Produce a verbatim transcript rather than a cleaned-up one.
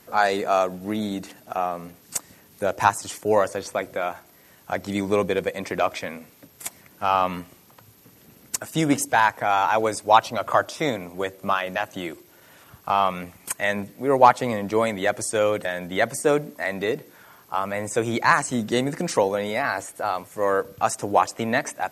I uh, read um, the passage for us, I just like to uh, give you a little bit of an introduction. Um, a few weeks back, uh, I was watching a cartoon with my nephew. Um, and we were watching and enjoying the episode, and the episode ended. Um, and so he asked, he gave me the controller, and he asked um, for us to watch the next episode.